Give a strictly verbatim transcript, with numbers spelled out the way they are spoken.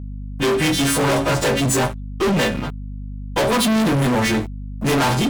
depuis qu'ils font leur pasta pizza eux-mêmes. On continue de mélanger. Dès mardi,